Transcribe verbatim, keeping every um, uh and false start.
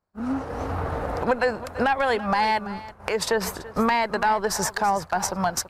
Not really mad, it's just mad that all this is caused by someone's